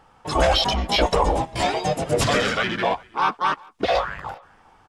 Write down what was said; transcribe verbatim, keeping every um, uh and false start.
どうして言っちゃったの？ねえ、レイラ。